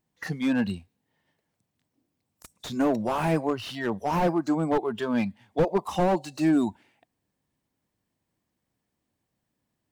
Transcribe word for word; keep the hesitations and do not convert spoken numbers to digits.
community. To know why we're here, why we're doing what we're doing, what we're called to do.